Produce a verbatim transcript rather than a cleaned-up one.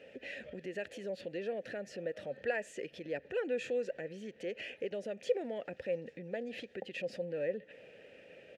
où des artisans sont déjà en train de se mettre en place et qu'il y a plein de choses à visiter. Et dans un petit moment, après une, une magnifique petite chanson de Noël,